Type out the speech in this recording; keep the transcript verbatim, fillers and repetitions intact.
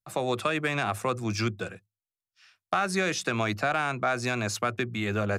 تفاوت‌هایی بین افراد وجود داره. بعضیا اجتماعی ترند، بعضیا نسبت به بی‌عدالتی